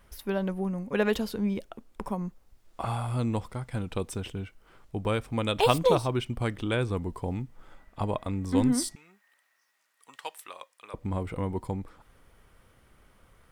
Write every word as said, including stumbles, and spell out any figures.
für deine Wohnung? Oder welche hast du irgendwie bekommen? Ah, noch gar keine tatsächlich. Wobei, von meiner Echt Tante habe ich ein paar Gläser bekommen. Aber ansonsten... Mhm. Und Topflappen habe ich einmal bekommen.